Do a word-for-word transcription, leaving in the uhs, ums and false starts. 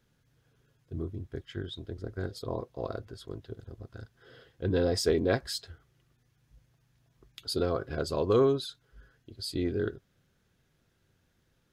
the moving pictures and things like that. So I'll, I'll add this one to it. How about that? And then I say next. So now it has all those. You can see there